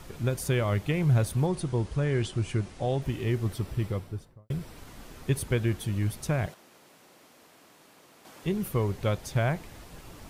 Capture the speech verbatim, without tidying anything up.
let's say our game has multiple players who should all be able to pick up this coin, it's better to use tag. info.tag